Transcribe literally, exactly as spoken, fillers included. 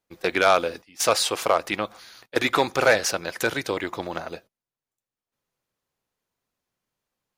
integrale di Sassofratino è ricompresa nel territorio comunale.